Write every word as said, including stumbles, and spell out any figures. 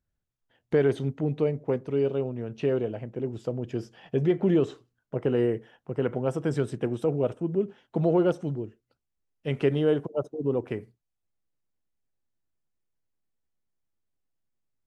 pero es un punto de encuentro y de reunión chévere, a la gente le gusta mucho, es, es bien curioso, para que le, para que le pongas atención, si te gusta jugar fútbol, ¿cómo juegas fútbol? ¿En qué nivel juegas fútbol o qué?